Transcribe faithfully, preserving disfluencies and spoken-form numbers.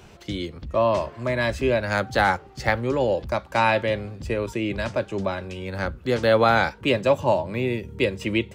ทีมก็ไม่น่าเชื่อนะครับจากแชมป์ยุโรปกลับกลายเป็นเชลซีนะปัจจุบันนี้นะครับเรียกได้ว่าเปลี่ยนเจ้าของนี่เปลี่ยนชีวิต